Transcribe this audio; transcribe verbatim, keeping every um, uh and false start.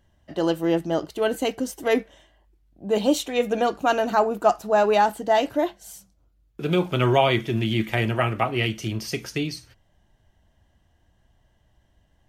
delivery of milk. Do you want to take us through the history of the milkman and how we've got to where we are today, Chris? The milkman arrived in the U K in around about the eighteen sixties.